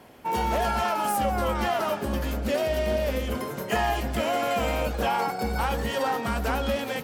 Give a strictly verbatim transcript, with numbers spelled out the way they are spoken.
Revela o seu poder ao mundo inteiro. Quem canta a Vila Madalena